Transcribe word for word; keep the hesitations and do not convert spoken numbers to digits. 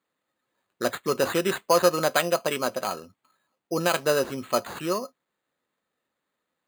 L'explotació disposa d'una tanga perimetral, un arc de desinfecció